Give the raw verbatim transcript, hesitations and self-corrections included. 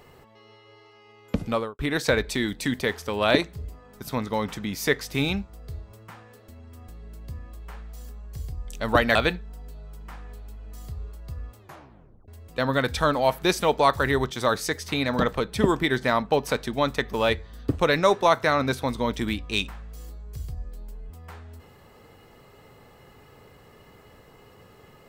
Another repeater set it to two ticks delay. This one's going to be sixteen. And right now, eleven. Then we're going to turn off this note block right here, which is our sixteen, and we're going to put two repeaters down, both set to one tick delay. Put a note block down, and this one's going to be eight.